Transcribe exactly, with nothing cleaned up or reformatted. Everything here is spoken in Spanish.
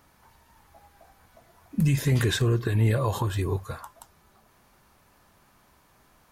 Dicen que sólo tenía ojos y boca.